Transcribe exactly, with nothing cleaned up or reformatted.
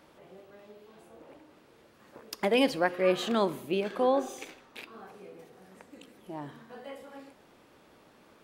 I think it's recreational vehicles. Yeah.